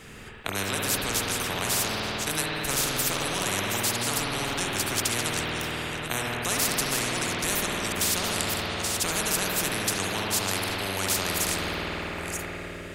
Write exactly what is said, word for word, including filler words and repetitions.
And they've led this person to Christ, then that person fell away and wants nothing more to do with Christianity. And they said to me, well, he definitely was saved. So how does that fit into the once saved, always saved thing?